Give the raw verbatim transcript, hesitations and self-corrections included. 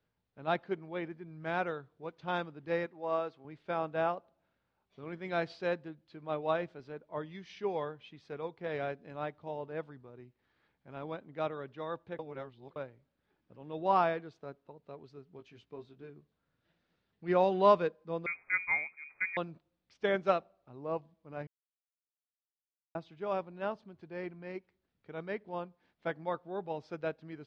And I couldn't wait. It didn't matter what time of the day it was when we found out. The only thing I said to, to my wife, I said, "Are you sure?" She said, "Okay." I, and I called everybody. And I went and got her a jar of pickle, whatever's away. I don't know why. I just thought, thought that was what you're supposed to do. We all love it. One stands up. I love when I Pastor Joe, I have an announcement today to make. Can I make one? In fact, Mark Rohrbaugh said that to me this